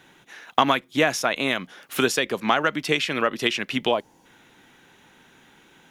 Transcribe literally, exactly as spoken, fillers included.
I'm like, yes, I am, for the sake of my reputation, the reputation of people I